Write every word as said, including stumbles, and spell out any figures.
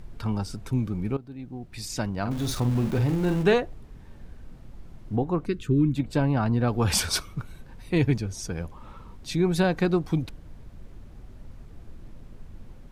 부탄가스 등도 밀어드리고 비싼 양주 선물도 했는데 뭐 그렇게 좋은 직장이 아니라고 해서 헤어졌어요. 지금 생각해도 분